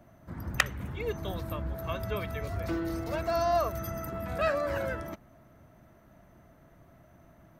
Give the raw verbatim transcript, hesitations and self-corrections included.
ニュートンさんも誕生日ということでおめでとう